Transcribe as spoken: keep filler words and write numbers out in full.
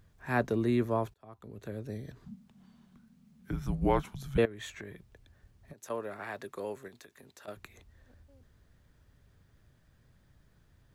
I had to leave off talking with her then. The watch was very strict and told her I had to go over into Kentucky.